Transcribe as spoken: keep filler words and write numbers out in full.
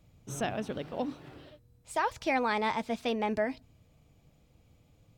So it was really cool. South Carolina F F A member